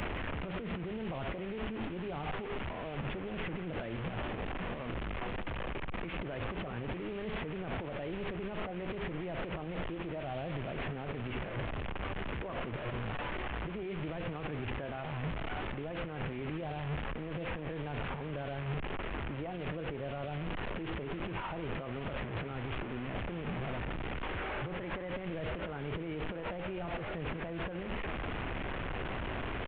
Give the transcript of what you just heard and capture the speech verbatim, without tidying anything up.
बस इस वीडियो में बात करेंगे कि यदि आपको जो मैंने सेटिंग बताई इस डिवाइस को चलाने के लिए, मैंने सेटिंग आपको बताई कि सेटिंग आप कर लेते फिर भी आपके सामने एक इधर आ रहा है डिवाइस नॉट रजिस्टर्ड, तो आपको क्या करना है, देखिए एक डिवाइस नॉट रजिस्टर्ड आ रहा है, डिवाइस नॉट रेडी आ रहा है, इंटरनेट कंटेंट नॉट फाउंड आ रहा है या नेटवर्क एरर आ रहा है। तो इस तरीके की हर एक प्रॉब्लम का सलूशन आज इस वीडियो में आपको मिलने वाला है। दो तरीके रहते हैं डिवाइस को चलाने के लिए, एक तो रहता है कि आप एक्सटेंशन का यूज कर लें